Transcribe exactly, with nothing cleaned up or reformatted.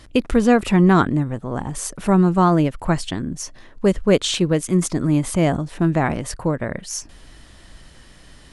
It preserved her not, nevertheless, from a volley of questions, with which she was instantly assailed from various quarters.